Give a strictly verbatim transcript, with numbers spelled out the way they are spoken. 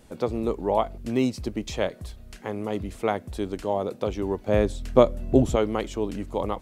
that doesn't look right needs to be checked and maybe flagged to the guy that does your repairs, but also make sure that you've got an up